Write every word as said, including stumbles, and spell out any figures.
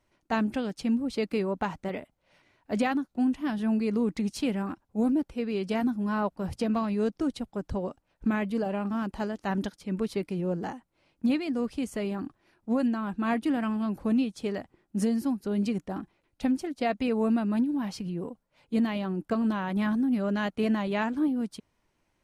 但这个全部是给我把的人。家那工厂用给录这个气人，我们特别家那我个肩膀有多吃过头，马就了让俺他了，但这个全部是给我了。因为路去这样，我那马就了让俺可你去了，人送做这个当，成起家比我们没有话是有，也那样更那娘那有那爹那牙浪有去。